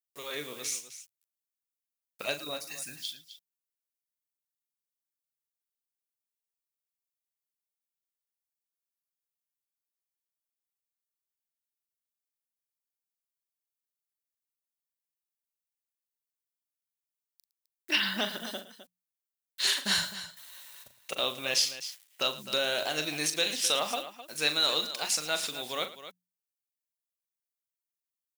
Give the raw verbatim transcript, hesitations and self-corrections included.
رهيبة بس بعد ما تحسش. طب ماشي. طب آه، انا بالنسبه لي بصراحه زي ما انا قلت احسن لاعب في المباراه